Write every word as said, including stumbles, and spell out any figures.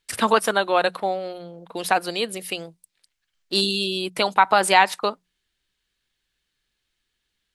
que estão acontecendo agora com, com os Estados Unidos, enfim. E tem um Papa asiático.